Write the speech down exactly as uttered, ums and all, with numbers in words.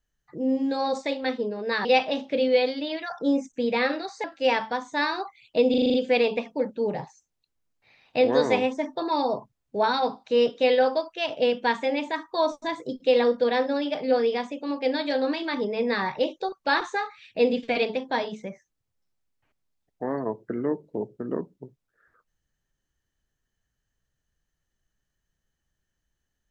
no se imaginó nada. Ella escribió el libro inspirándose en lo que ha pasado en di- diferentes culturas. Entonces, Wow. eso es como, wow, qué, qué loco que eh, pasen esas cosas y que la autora no diga, lo diga así como que no, yo no me imaginé nada. Esto pasa en diferentes países. Wow, qué loco, qué loco.